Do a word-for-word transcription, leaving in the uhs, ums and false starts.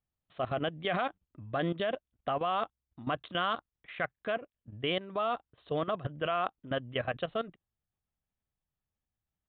सः नद्यः बञ्जर, तवा, मच्ना, शक्कर, देन्वा, सोनभद्रा नद्यः च सन्ति।